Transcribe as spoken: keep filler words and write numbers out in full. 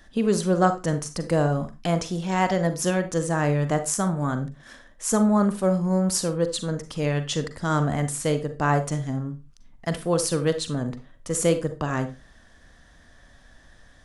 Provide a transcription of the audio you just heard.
He was reluctant to go, and he had an absurd desire that someone, someone for whom Sir Richmond cared, should come and say goodbye to him, and for Sir Richmond to say goodbye